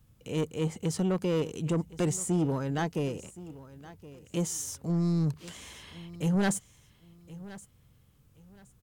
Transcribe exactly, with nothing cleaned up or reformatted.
eh, es, eso es lo que yo percibo, ¿verdad? Que es un es una es una